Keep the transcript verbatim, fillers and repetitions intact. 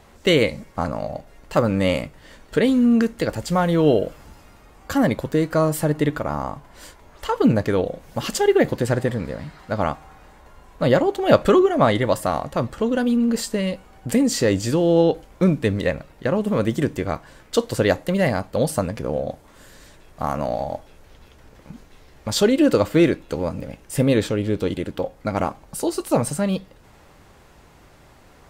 で、あの、多分ね、プレイングっていうか立ち回りをかなり固定化されてるから、多分だけど、はち割ぐらい固定されてるんだよね。だから、まあ、やろうと思えばプログラマーいればさ、多分プログラミングして全試合自動運転みたいな、やろうと思えばできるっていうか、ちょっとそれやってみたいなって思ってたんだけど、あの、まあ、処理ルートが増えるってことなんだよね。攻める処理ルートを入れると。だから、そうすると多分さすがに、